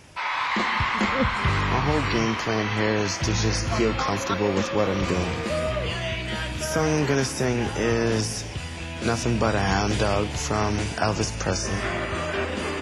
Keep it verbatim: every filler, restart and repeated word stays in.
My whole game plan here is to just feel comfortable with what I'm doing. The song I'm gonna sing is Nothing But a Hound Dog from Elvis Presley.